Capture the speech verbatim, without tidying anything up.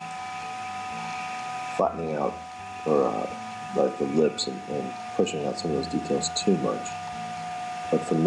flattening out or uh, like the lips and, and pushing out some of those details too much. But for the